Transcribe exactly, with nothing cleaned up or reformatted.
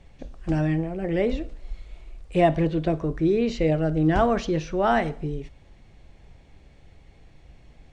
Anaven a l'església e après tota coquí se radinaus i suà e pi